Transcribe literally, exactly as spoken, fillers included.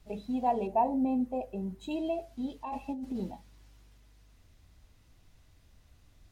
regida legalmente en Chile y Argentina.